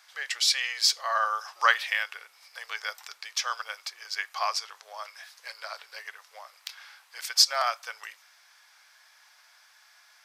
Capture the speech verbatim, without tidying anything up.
matrices are right-handed, namely that the determinant is a positive one and not a negative one. If it's not, then we